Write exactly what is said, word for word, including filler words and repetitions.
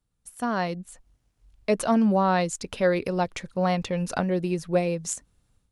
Besides, it's unwise to carry electric lanterns under these waves.